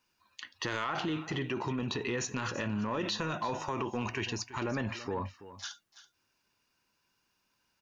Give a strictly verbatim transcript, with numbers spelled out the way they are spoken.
Der Rat legte die Dokumente erst nach erneuter Aufforderung durch das Parlament vor.